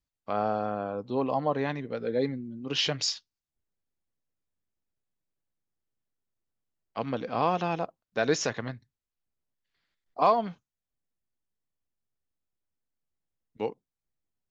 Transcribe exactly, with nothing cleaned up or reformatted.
فضوء القمر يعني بيبقى ده جاي من من نور الشمس. اما ال- اه لا لا ده لسه كمان. اه ب-